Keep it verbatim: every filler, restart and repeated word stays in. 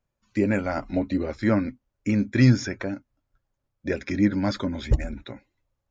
tiene la motivación intrínseca de adquirir más conocimiento.